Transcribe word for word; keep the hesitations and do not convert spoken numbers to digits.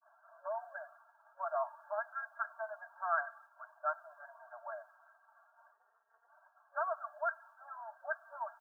Loman put a hundred percent of his time with nothing getting in the way. Some of the worst, worst